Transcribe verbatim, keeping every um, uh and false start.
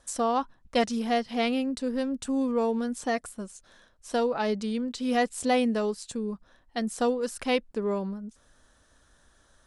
saw that he had hanging to him two Roman Saxons, so I deemed he had slain those two, and so escaped the Romans.